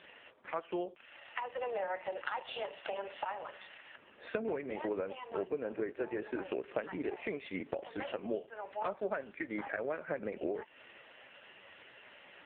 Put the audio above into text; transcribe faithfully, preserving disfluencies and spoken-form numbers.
他说 As an American, I can't stand silent. 身为美国人，我不能对这件事所传递的讯息保持沉默。阿富汗距离台湾和美国